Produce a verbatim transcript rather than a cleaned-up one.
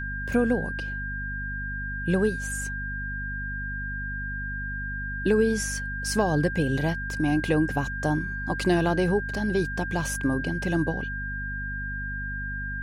Prolog. Louise. Louise svalde pillret med en klunk vatten och knölade ihop den vita plastmuggen till en boll.